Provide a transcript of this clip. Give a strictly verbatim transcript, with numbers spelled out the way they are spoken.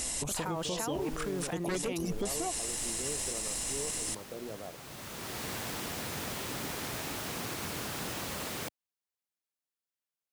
How shall we prove anything?